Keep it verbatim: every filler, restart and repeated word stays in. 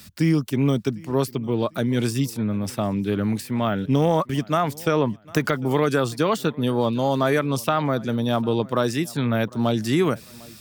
бутылки. Ну, это просто было омерзительно, на самом деле, максимально. Но Вьетнам в целом, ты как бы вроде ждешь от него, но, наверное, самое для меня было поразительное — это Мальдивы.